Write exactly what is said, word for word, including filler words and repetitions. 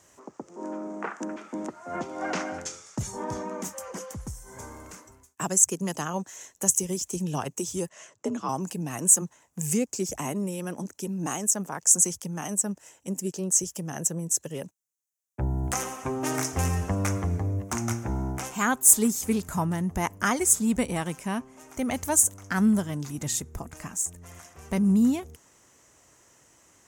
Aber es geht mir darum, dass die richtigen Leute hier den Raum gemeinsam wirklich einnehmen und gemeinsam wachsen, sich gemeinsam entwickeln, sich gemeinsam inspirieren. Herzlich willkommen bei Alles Liebe Erika, dem etwas anderen Leadership-Podcast. Bei mir